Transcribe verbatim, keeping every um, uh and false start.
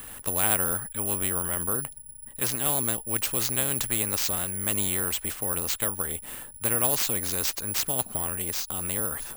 The latter, it will be remembered, is an element which was known to be in the Sun many years before the discovery, that it also exists in small quantities on the Earth.